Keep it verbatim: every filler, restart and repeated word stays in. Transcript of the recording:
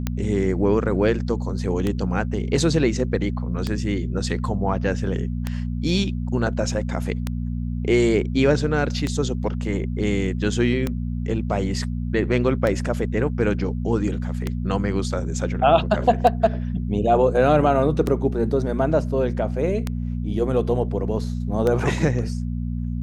eh, huevo revuelto con cebolla y tomate. Eso se le dice perico, no sé si, no sé cómo allá se le... Y una taza de café. Eh, iba a sonar chistoso porque eh, yo soy el país, de- vengo del país cafetero, pero yo odio el café. No me gusta desayunar Ah, con café. mira, vos- no, hermano, no te preocupes. Entonces me mandas todo el café y yo me lo tomo por vos. No te preocupes.